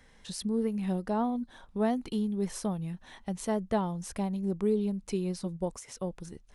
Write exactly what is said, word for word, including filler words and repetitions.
Smoothing her gown, went in with Sonia and sat down, scanning the brilliant tiers of boxes opposite.